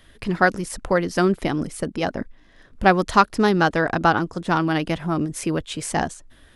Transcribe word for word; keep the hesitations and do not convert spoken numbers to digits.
can hardly support his own family," said the other. "But I will talk to my mother about Uncle John when I get home and see what she says."